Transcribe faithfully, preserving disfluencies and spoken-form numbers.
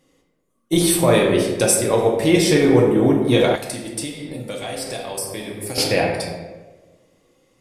Ich freue mich, dass die Europäische Union ihre Aktivitäten im Bereich der Ausbildung verstärkt.